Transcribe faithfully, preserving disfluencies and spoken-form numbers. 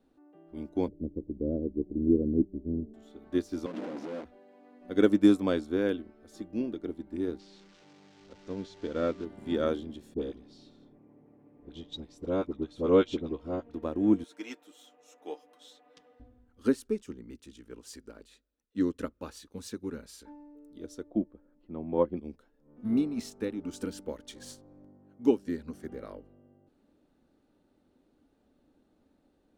O encontro na faculdade, a primeira noite juntos, a decisão de casar, a gravidez do mais velho, a segunda gravidez, a tão esperada viagem de férias. A gente na estrada, dois faróis chegando rápido, barulhos, gritos, os corpos. Respeite o limite de velocidade e ultrapasse com segurança. E essa culpa, que não morre nunca. Ministério dos Transportes. Governo Federal.